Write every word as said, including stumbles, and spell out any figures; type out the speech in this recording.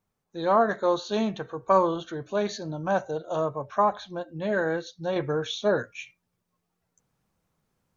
The article seemed to propose replacing the method of approximate nearest neighbor search.